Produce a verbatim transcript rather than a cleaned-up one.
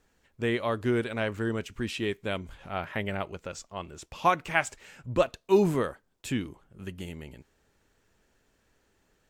They are good, and I very much appreciate them uh, hanging out with us on this podcast. But over to the gaming.